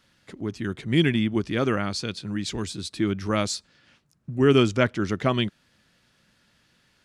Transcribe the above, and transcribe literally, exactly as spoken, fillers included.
with your community, with the other assets and resources to address where those vectors are coming.